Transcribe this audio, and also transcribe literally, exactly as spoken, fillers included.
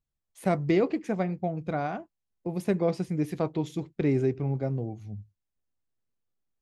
saber o que que você vai encontrar, ou você gosta assim desse fator surpresa ir para um lugar novo?